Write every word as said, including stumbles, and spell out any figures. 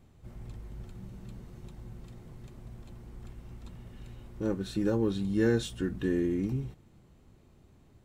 Yeah, but see, that was yesterday.